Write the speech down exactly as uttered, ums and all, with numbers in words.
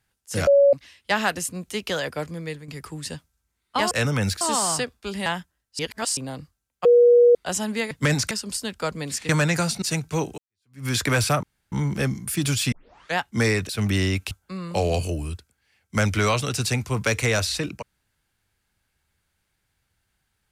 Ja. Jeg har det sådan, det gad jeg godt med Melvin Kakusa. Jeg er andet menneske. Jeg synes simpelthen, at jeg altså han virker menneske. Som sådan et godt menneske. Kan man ikke også tænke på, at vi skal være sammen med fireogtyve timer, ja. Med et, som vi ikke mm. overhovedet. Man bliver også nødt til at tænke på, hvad kan jeg selv